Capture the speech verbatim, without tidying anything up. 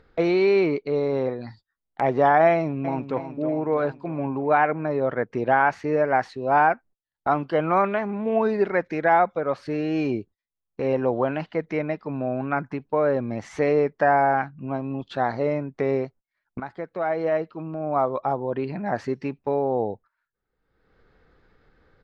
Y eh, allá en Monteoscuro es como un lugar medio retirado así de la ciudad, aunque no, no es muy retirado, pero sí, eh, lo bueno es que tiene como un tipo de meseta, no hay mucha gente, más que todo ahí hay como abo- aborígenes así tipo